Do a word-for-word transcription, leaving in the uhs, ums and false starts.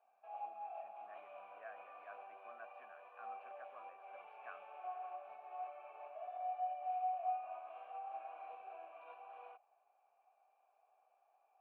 Come centinaia di migliaia di altri connazionali hanno cercato all'estero scambi.